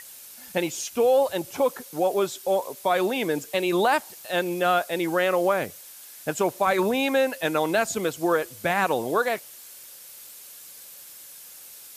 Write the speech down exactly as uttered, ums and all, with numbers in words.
And he stole and took what was Philemon's, and he left and uh, and he ran away. And so Philemon and Onesimus were at battle. And we're going to